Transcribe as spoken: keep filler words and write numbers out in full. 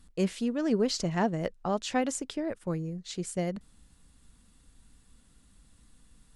"If you really wish to have it, I'll try to secure it for you," she said.